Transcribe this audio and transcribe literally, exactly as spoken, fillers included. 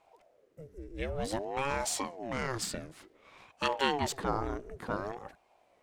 It was a massive, massive, and Genghis Khan, Khan